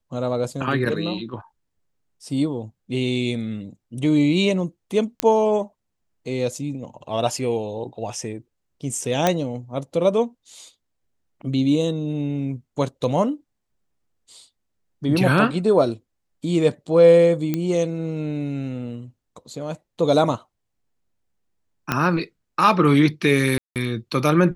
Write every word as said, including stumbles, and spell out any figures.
ahora vacaciones de Ah, qué invierno. rico. Sí, po. Y mm, yo viví en un tiempo, eh, así, no, habrá sido como hace quince años, harto rato. Viví en Puerto Montt, vivimos ¿Ya? poquito igual. Y después viví en, ¿cómo se llama esto? Calama. Ah, mi- ah, pero viviste totalmente